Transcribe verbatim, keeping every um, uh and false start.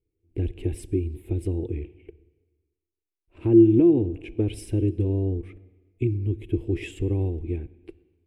در کسب این فضائل. حلاج بر سر دار این نکته خوش سراید،